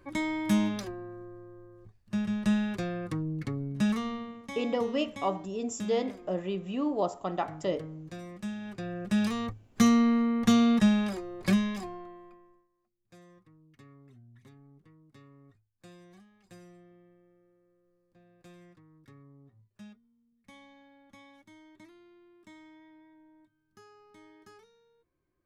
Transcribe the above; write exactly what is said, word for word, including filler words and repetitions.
In the wake of the incident, a review was conducted.